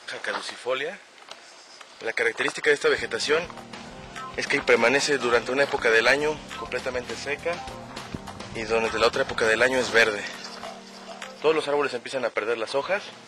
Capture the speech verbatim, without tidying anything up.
caducifolia. La característica de esta vegetación es que permanece durante una época del año completamente seca y durante la otra época del año es verde. Todos los árboles empiezan a perder las hojas